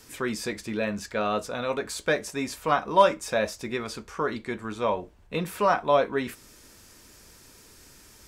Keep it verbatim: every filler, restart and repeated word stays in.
three sixty lens guards, and I'd expect these flat light tests to give us a pretty good result. In flat light reef